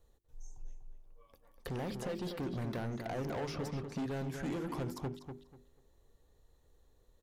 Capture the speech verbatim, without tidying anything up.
Gleichzeitig gilt mein Dank allen Ausschussmitgliedern für ihre konstruktive